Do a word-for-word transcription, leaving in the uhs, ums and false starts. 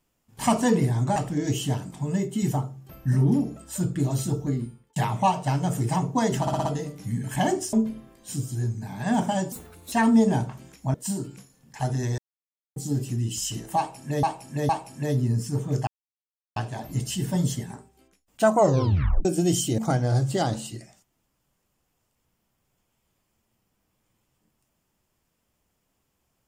它这两个都有相同的地方，如是表示会讲话讲得非常乖巧的女孩子，是指男孩子。下面呢，我字它的字体的写法来来来演示和大大家一起分享。加块儿这字的写法呢，这样写。